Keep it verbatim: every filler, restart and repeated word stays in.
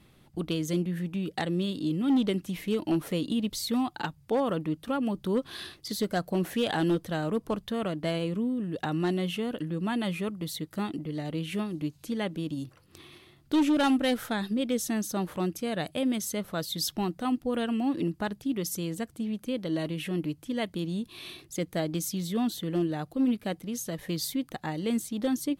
où des individus armés et non identifiés ont fait irruption à bord de trois motos. C'est ce qu'a confié à notre reporter Dairou, le manager, le manager de ce camp de la région de Tillabéri. Toujours en bref, Médecins sans frontières M S F suspend temporairement une partie de ses activités dans la région de Tillabéri. Cette décision, selon la communicatrice, fait suite à l'incident sécuritaire